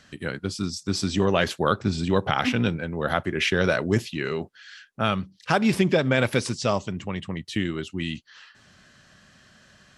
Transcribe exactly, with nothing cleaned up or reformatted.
you know, this is, this is your life's work. This is your passion. And, and we're happy to share that with you. Um, how do you think that manifests itself in twenty twenty-two as we